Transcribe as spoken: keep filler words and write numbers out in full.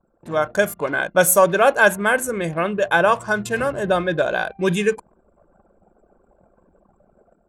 توقف کند و صادرات از مرز مهران به عراق همچنان ادامه دارد. مدیر